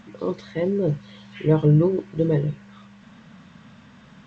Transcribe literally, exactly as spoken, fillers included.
entraînent leur lot de malheurs.